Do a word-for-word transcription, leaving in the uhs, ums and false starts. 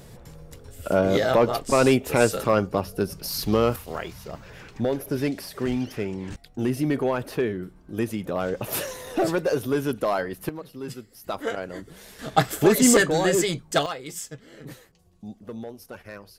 Uh, yeah, Bugs Bunny, Taz Time Busters, Smurf Racer, Monsters Incorporated Scream Team, Lizzie McGuire two, Lizzie Diary. I read that as Lizard Diaries. Too much lizard stuff going on. I thought Lizzie you said McGuire... Lizzie Dies. The Monster House